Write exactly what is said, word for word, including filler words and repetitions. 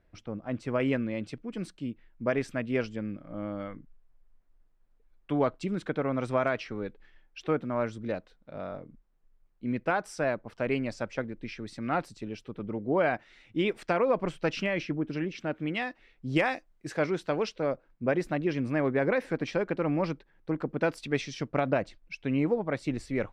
что он антивоенный и антипутинский. Борис Надеждин, э, ту активность, которую он разворачивает, что это, на ваш взгляд? Э, имитация, повторение Собчак две тысячи восемнадцать или что-то другое? И второй вопрос, уточняющий, будет уже лично от меня. Я исхожу из того, что Борис Надеждин, зная его биографию, это человек, который может только пытаться тебя сейчас еще продать, что не его попросили сверху,